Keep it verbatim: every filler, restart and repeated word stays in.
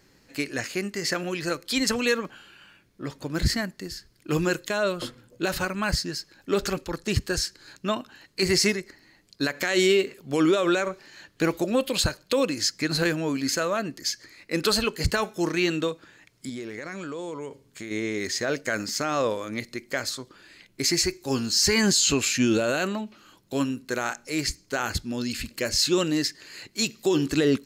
Que la gente se ha movilizado. ¿Quiénes se movilizaron? Los comerciantes, los mercados, las farmacias, los transportistas, ¿no? Es decir, la calle volvió a hablar, pero con otros actores que no se habían movilizado antes. Entonces lo que está ocurriendo, y el gran logro que se ha alcanzado en este caso, es ese consenso ciudadano contra estas modificaciones y contra el